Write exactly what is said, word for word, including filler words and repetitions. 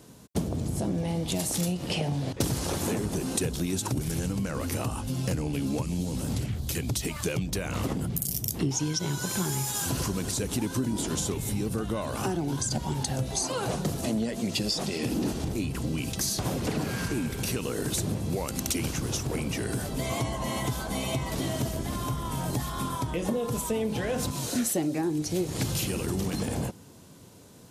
Some men just need killing. They're the deadliest women in America, and only one woman can take them down. Easy as apple pie. From executive producer Sofia Vergara. I don't want to step on toes. And yet you just did. Eight weeks. Eight killers. One dangerous ranger. Isn't it the same dress? Same gun, too. Killer women.